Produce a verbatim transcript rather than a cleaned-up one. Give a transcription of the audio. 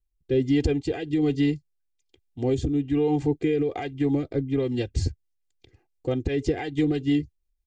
tey jii itam ci àjjuma ji mooy sunu juróom fukkeelu àjjuma ak juróom ñett kon tey ci àjjuma ji